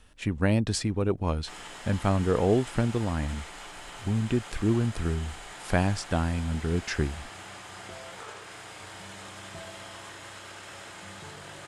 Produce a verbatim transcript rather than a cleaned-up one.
She ran to see what it was, and found her old friend the lion, wounded through and through, fast dying under a tree.